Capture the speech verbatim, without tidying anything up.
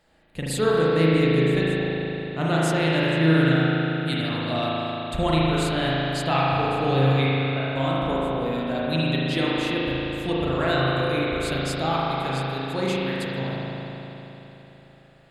Conservative may be a good fit for you. I'm not saying that if you're in a, you know, a twenty percent stock portfolio, eight percent bond portfolio, that we need to jump ship and flip it around and go eighty percent stock because the inflation rates are going up.